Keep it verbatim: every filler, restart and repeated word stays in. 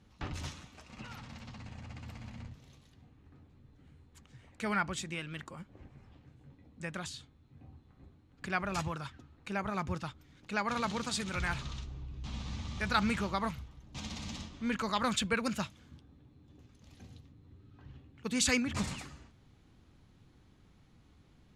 Qué buena pose tiene el Mirko, eh. Detrás. Que le abra la puerta. Que le abra la puerta. Que le abra la puerta sin dronear. Detrás, Mirko, cabrón. Mirko, cabrón, sin vergüenza. Lo tienes ahí, Mirko.